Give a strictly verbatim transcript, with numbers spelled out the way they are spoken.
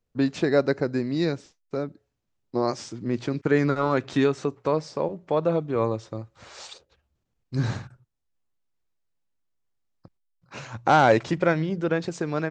Acabei de chegar da academia, sabe? Nossa, meti um treinão aqui, eu só tô só o pó da rabiola só. Ah, é que pra mim durante a semana